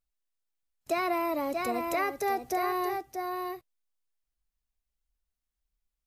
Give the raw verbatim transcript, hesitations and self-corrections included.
Da da da da da da da da.